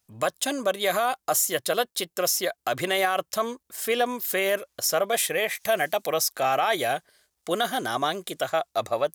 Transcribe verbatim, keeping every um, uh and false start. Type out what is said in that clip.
बच्चन् वर्यः अस्य चलच्चित्रस्य अभिनयार्थं फिल्म् फेर् सर्वश्रेष्ठनटपुरस्काराय पुनः नामाङ्कितः अभवत्।